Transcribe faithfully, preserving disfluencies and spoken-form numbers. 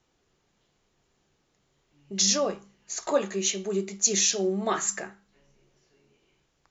джой сколько еще будет идти шоу маска